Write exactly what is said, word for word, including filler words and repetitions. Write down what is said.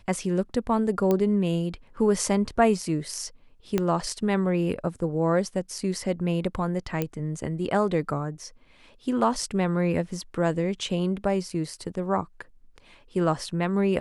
As he looked upon the golden maid who was sent by Zeus, he lost memory of the wars that Zeus had made upon the Titans and the elder gods. He lost memory of his brother chained by Zeus to the rock. He lost memory